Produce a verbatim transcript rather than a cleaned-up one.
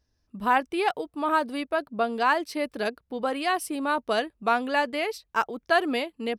भारतीय उपमहाद्वीपक बंगाल क्षेत्रक पुबरिया सीमा पर बांग्लादेश आ उत्तरमे